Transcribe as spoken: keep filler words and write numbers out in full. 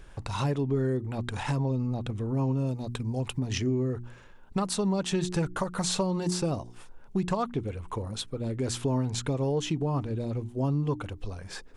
Not to Heidelberg, not to Hamelin, not to Verona, not to Montmajour, not so much as to Carcassonne itself. We talked of it, of course, but I guess Florence got all she wanted out of one look at a place.